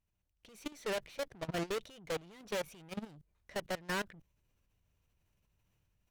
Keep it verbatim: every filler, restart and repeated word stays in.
किसी सुरक्षित मोहल्ले की गलियां जैसी नहीं, खतरनाक